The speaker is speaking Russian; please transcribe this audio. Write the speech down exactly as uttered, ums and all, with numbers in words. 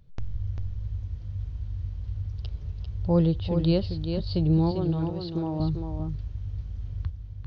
поле чудес от седьмого ноль восьмого